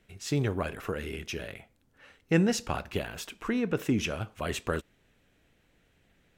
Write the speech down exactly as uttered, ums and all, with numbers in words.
senior writer for A H A. In this podcast, Priya Batheja, Vice President